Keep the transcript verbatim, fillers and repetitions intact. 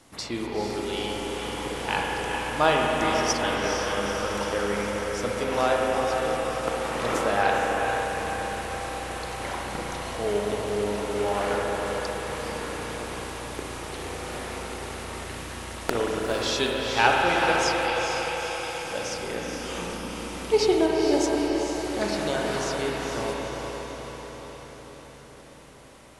too overly active. Might increase as time goes on for carrying something live possible. It's that cold water. I feel that I should halfway investigate. Investigate. I should not investigate. I should not investigate.